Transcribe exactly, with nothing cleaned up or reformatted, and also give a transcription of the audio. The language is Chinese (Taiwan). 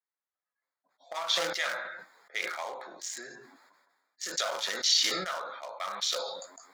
花生酱配好吐司是早晨醒脑的好帮手。